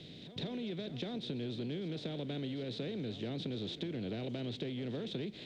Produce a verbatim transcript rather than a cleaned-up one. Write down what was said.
Tony Yvette Johnson is the new Miss Alabama U S A. Miss Johnson is a student at Alabama State University.